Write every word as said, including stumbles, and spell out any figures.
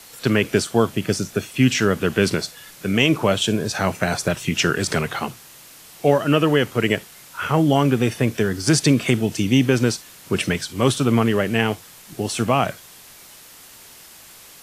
to make this work because it's the future of their business. The main question is how fast that future is going to come. Or another way of putting it, how long do they think their existing cable T V business, which makes most of the money right now, will survive?